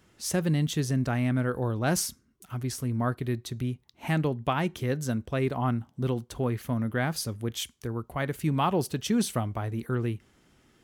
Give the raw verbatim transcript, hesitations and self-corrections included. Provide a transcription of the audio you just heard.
seven inches in diameter or less, obviously marketed to be handled by kids and played on little toy phonographs, of which there were quite a few models to choose from by the early